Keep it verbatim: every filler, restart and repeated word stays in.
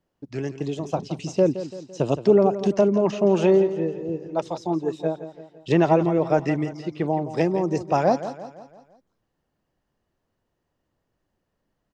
de l'intelligence artificielle, ça va tout, totalement changer euh, la façon de faire. Généralement, il y aura des métiers qui vont vraiment disparaître.